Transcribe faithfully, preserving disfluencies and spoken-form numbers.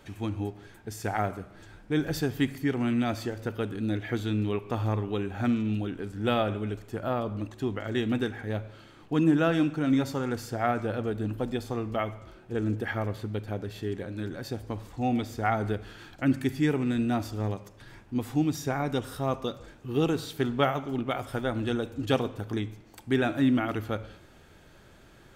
يشوفون هو السعادة. للأسف في كثير من الناس يعتقد أن الحزن والقهر والهم والإذلال والاكتئاب مكتوب عليه مدى الحياة، وأنه لا يمكن أن يصل إلى السعادة أبدا. قد يصل البعض إلى الانتحار بسبب هذا الشيء، لأن للأسف مفهوم السعادة عند كثير من الناس غلط. مفهوم السعادة الخاطئ غرس في البعض، والبعض خذاه مجرد تقليد بلا أي معرفة